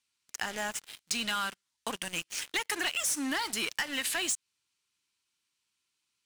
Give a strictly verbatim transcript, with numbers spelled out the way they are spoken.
آلاف دينار أردني. لكن رئيس النادي الفيصل